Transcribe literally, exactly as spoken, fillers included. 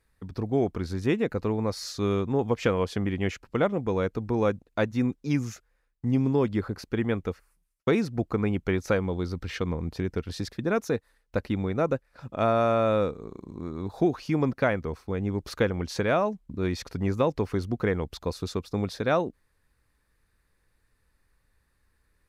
другого произведения, которое у нас, ну, вообще во всем мире не очень популярно было. Это был один из немногих экспериментов Фейсбука, ныне порицаемого и запрещенного на территории Российской Федерации, так ему и надо. Uh, Humankind of. Они выпускали мультсериал. Если кто не знал, то Facebook реально выпускал свой собственный мультсериал.